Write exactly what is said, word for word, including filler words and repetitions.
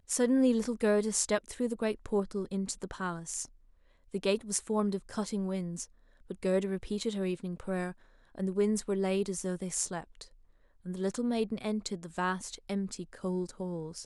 Suddenly little Gerda stepped through the great portal into the palace. The gate was formed of cutting winds, but Gerda repeated her evening prayer, and the winds were laid as though they slept, and the little maiden entered the vast, empty, cold halls.